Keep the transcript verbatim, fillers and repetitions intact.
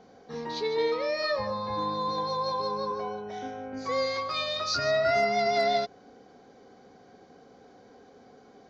是我思念是